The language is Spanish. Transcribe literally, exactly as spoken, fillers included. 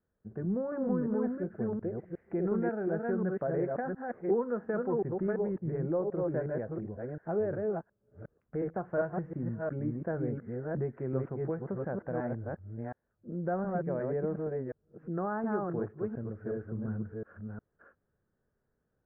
Muy, muy, muy frecuente que en una relación de pareja uno sea positivo y el otro sea negativo. A ver, esta frase simplista de, de que los opuestos se atraen, damas y caballeros, no hay opuestos en los seres humanos.